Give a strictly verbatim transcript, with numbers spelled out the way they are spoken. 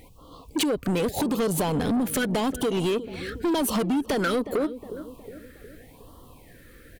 جو اپنے خود غرضانہ مفادات کے لیے مذہبی تناؤ کو